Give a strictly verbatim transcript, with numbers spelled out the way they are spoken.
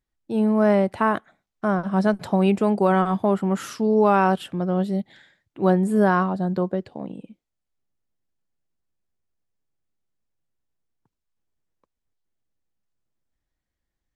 因为它，嗯，好像统一中国，然后什么书啊，什么东西，文字啊，好像都被统一。